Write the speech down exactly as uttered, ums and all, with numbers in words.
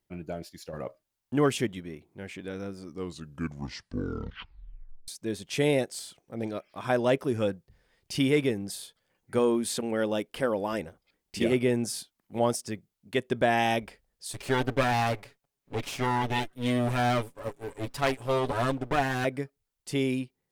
in a dynasty startup. Nor should you be. Nor should that. That was a good response. There's a chance, I think a, a high likelihood, T. Higgins goes somewhere like Carolina. T. Yeah. Higgins wants to get the bag, secure the bag, make sure that you have a, a tight hold on the bag, T,